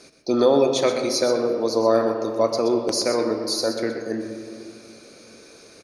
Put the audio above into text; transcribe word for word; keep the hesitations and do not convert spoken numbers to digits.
The Nolichucky settlement was a line of the Watauga settlement centered in